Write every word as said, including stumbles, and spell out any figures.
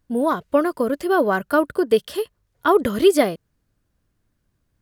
ମୁଁ ଆପଣ କରୁଥିବା ୱାର୍କଆଉଟ୍‌କୁ ଦେଖେ ଆଉ ଡରିଯାଏ।